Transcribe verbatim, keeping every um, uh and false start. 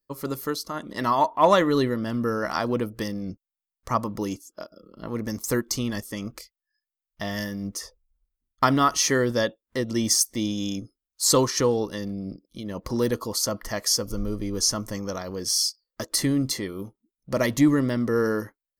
for the first time. And all, all I really remember, I would have been probably, uh, I would have been thirteen, I think. And I'm not sure that at least the social and, you know, political subtext of the movie was something that I was attuned to. But I do remember